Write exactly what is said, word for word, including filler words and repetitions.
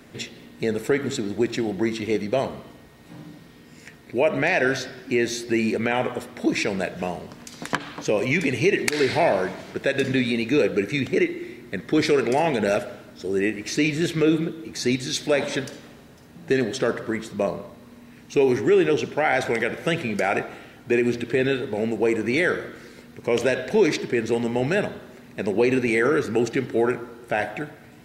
in the frequency with which it will breach a heavy bone. What matters is the amount of push on that bone. So you can hit it really hard, but that doesn't do you any good. But if you hit it and push on it long enough so that it exceeds its movement, exceeds its flexion, then it will start to breach the bone. So it was really no surprise when I got to thinking about it that it was dependent upon the weight of the error, because that push depends on the momentum. And the weight of the error is the most important factor